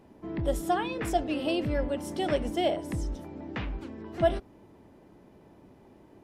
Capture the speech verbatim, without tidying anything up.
the science of behavior would still exist. But